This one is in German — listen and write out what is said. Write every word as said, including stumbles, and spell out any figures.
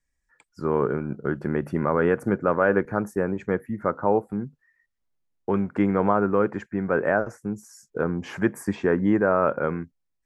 so im Ultimate Team. Aber jetzt mittlerweile kannst du ja nicht mehr FIFA kaufen und gegen normale Leute spielen, weil erstens ähm, schwitzt sich ja jeder ähm,